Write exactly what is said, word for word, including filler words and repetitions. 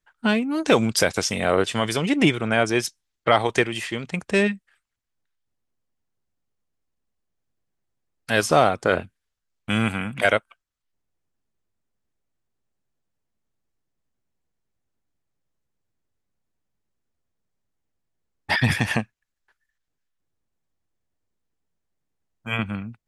Aí não deu muito certo, assim. Ela tinha uma visão de livro, né? Às vezes, pra roteiro de filme tem que ter. Exato, é. Uhum, era. Uhum.